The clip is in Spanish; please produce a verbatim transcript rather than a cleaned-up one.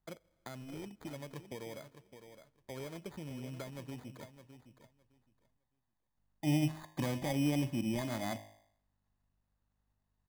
a mil kilómetros por hora, obviamente sin ningún daño físico. Y creo que ahí elegiría nadar.